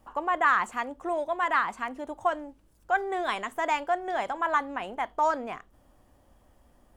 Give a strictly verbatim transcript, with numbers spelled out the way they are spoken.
ก็มาด่าฉันครูก็มาด่าฉันคือทุกคนก็เหนื่อยนักแสดงก็เหนื่อยต้องมารันใหม่ตั้งแต่ต้นเนี่ย